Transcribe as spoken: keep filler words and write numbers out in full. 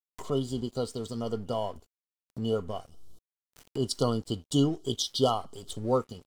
crazy because there's another dog nearby. It's going to do its job. It's working.